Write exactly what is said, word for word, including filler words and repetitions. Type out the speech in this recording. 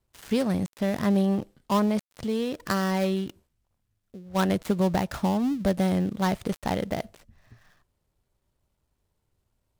freelancer. I mean, honestly, I wanted to go back home, but then life decided that